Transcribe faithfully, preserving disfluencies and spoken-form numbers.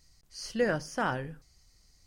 slösar